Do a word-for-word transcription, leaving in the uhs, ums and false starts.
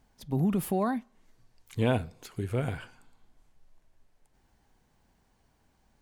Het behoeden voor? Ja, dat is een goede vraag.